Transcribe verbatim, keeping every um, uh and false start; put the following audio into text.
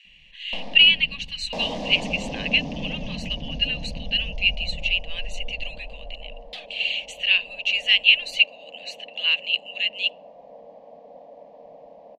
Prije nego što su ga austrijske snage ponovno oslobodile u studenom dvije tisuće dvadeset druge. godine. Strahujući za njenu sigurnost, glavni urednik